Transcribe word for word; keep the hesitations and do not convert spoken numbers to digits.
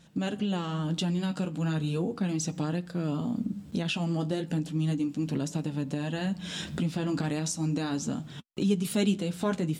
Merg la Gianina Cărbunariu, care mi se pare că e așa un model pentru mine din punctul ăsta de vedere, prin felul în care ea sondează. E diferită, e foarte diferită.